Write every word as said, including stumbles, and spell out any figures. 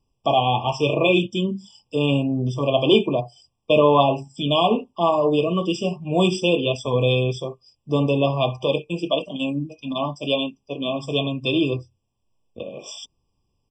para hacer rating en, sobre la película. Pero al final uh, hubieron noticias muy serias sobre eso, donde los actores principales también terminaron seriamente, terminaron seriamente heridos. Eh,